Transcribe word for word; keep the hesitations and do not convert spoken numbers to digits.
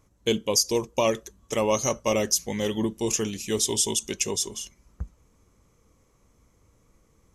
El pastor Park trabaja para exponer grupos religiosos sospechosos.